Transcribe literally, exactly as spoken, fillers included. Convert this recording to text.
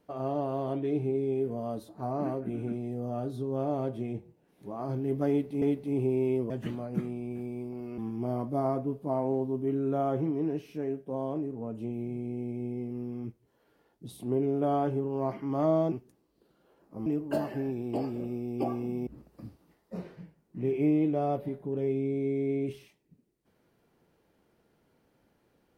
آلہ واصحابہ وازواجہ وأهل بيته أجمعين. ما بعد فأعوذ بالله من الشيطان الرجيم. بسم الله الرحمن الرحيم. لإيلاف قريش